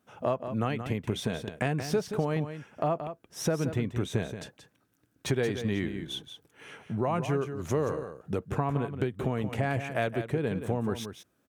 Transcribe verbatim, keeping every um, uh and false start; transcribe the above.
up nineteen percent, and Syscoin up seventeen percent. Today's news. Roger Ver, the prominent Bitcoin Cash advocate and former